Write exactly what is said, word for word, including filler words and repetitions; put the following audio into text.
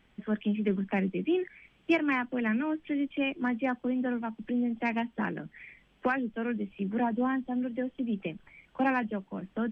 networking și degustare de vin, iar mai apoi la nouăsprezece, Magia Colindelor va cuprinde întreaga sală, cu ajutorul, desigur, a două ansambluri deosebite, Corala Giocoso,